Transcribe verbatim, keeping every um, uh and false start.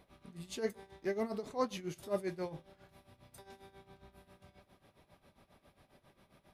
Widzicie, jak, jak ona dochodzi już prawie do